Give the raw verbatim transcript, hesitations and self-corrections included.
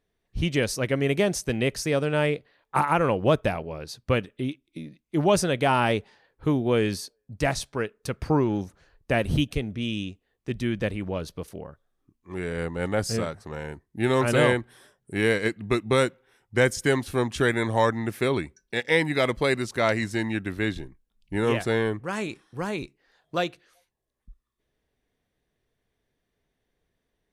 he just, like, I mean, against the Knicks the other night, I, I don't know what that was, but it, it wasn't a guy who was desperate to prove that he can be the dude that he was before. Yeah, man, that sucks, yeah. man. You know what I'm I saying? Know. Yeah, it, but but that stems from trading Harden to Philly. And, and you got to play this guy. He's in your division. You know yeah. what I'm saying? Right, right. Like,